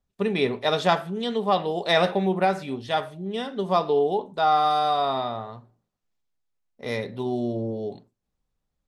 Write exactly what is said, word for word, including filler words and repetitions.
Primeiro, ela já vinha no valor, ela como o Brasil, já vinha no valor da, é, do,